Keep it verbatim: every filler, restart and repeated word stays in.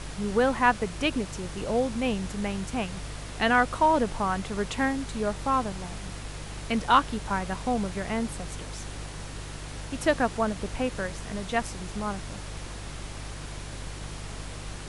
You will have the dignity of the old name to maintain, and are called upon to return to your fatherland, and occupy the home of your ancestors. He took up one of the papers and adjusted his monocle.